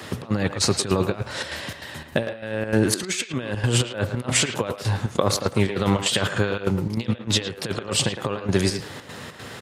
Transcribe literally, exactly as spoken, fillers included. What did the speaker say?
pana jako socjologa. Słyszymy, że na przykład w ostatnich wiadomościach nie będzie tegorocznej kolędy wizyty